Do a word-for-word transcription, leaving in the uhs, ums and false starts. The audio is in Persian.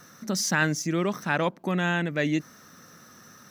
تا سن سیرو رو خراب کنن و یه